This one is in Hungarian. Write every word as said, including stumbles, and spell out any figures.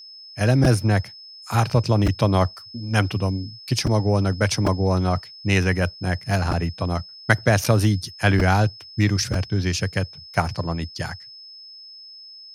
elemeznek, ártatlanítanak, nem tudom, kicsomagolnak, becsomagolnak, nézegetnek, elhárítanak. Meg persze az így előállt vírusfertőzéseket kártalanítják.